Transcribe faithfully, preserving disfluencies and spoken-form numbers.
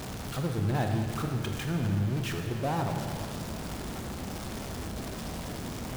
Other than that, he couldn't determine the nature of the battle.